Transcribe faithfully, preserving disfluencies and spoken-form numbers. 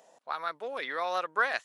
Why, my boy, you're all out of breath.